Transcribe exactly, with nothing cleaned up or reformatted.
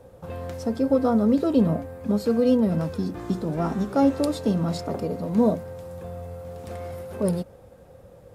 先ほどあの緑のモスグリーンのような糸はにかい通していましたけれども、これに